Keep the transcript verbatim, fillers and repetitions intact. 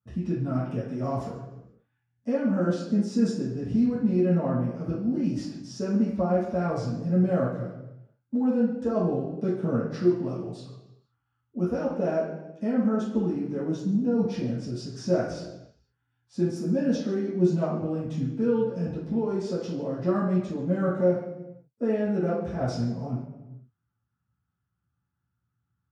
He did not get the offer. Amherst insisted that he would need an army of at least seventy-five thousand in America, more than double the current troop levels. Without that, Amherst believed there was no chance of success. Since the ministry was not willing to build and deploy such a large army to America, they ended up passing on.